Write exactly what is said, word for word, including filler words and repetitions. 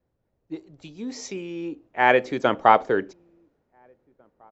Do you see attitudes on Prop thirteen